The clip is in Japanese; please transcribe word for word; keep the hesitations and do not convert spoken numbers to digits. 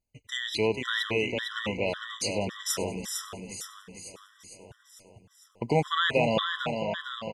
状態のが一番そうです。僕もこの間の